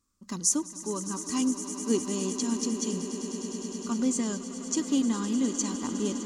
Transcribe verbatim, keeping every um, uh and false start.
Cảm xúc của Ngọc Thanh gửi về cho chương trình. Còn bây giờ, trước khi nói lời chào tạm biệt,